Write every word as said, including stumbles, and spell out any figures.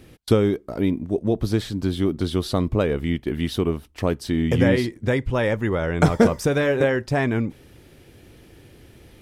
So, I mean, what, what position does your does your son play? Have you have you sort of tried to use... They they play everywhere in our club. So they're they're ten and